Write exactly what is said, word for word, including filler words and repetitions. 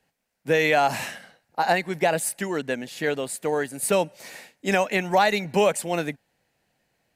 they, uh, I think we've got to steward them and share those stories. And so, you know, in writing books, one of the